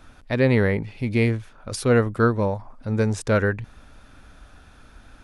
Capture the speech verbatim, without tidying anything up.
At any rate, he gave a sort of gurgle and then stuttered.